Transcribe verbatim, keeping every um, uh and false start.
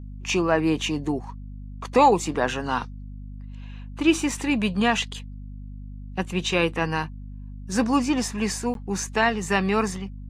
человечий дух. Кто у тебя жена? Три сестры-бедняжки, — отвечает она. Заблудились в лесу, устали, замерзли,